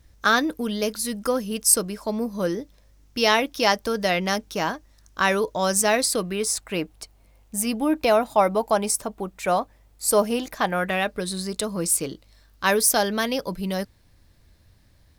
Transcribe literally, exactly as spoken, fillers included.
আন উল্লেখযোগ্য হিট ছবিসমূহ হ'ল প্যাৰ কিয়া তো ডৰনা ক্যা আৰু অওজাৰ ছবিৰ স্ক্ৰিপ্ট, যিবোৰ তেওঁৰ সৰ্বকনিষ্ঠ পুত্ৰ সোহেইল খানৰ দ্বাৰা প্ৰযোজিত হৈছিল আৰু চলমানে অভিনয়